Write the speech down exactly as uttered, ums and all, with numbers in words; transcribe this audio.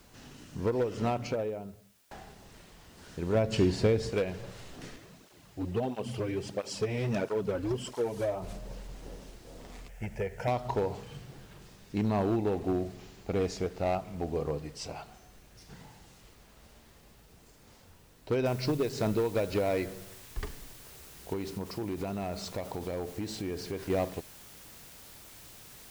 vrlo značajan, jer braće i sestre, u domostroju spasenja roda ljudskoga itekako ima ulogu Presveta Bogorodica. To je jedan čudesan događaj koji smo čuli danas kako ga opisuje sveti apostol